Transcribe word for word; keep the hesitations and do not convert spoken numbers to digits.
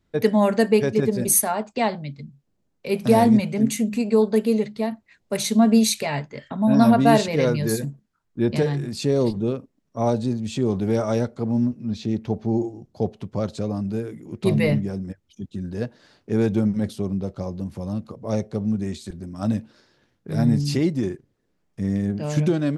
Gittim orada bekledim bir P T T. saat gelmedim. E, He, gelmedim gittim. çünkü yolda gelirken başıma bir iş geldi. Ama ona He, bir haber iş geldi. veremiyorsun. Yani Dete şey oldu. Acil bir şey oldu veya ayakkabımın şeyi topu koptu, parçalandı. Utandım gibi. gelmeye bu şekilde. Eve dönmek zorunda kaldım falan. Ayakkabımı değiştirdim. Hani yani Hmm, şeydi. e, şu doğru. dönemi